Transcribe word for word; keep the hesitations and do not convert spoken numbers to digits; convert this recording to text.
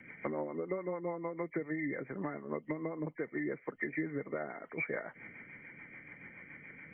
No, no, no, no, no, no, no te rías, hermano, no, no, no te rías, porque sí es verdad, o sea,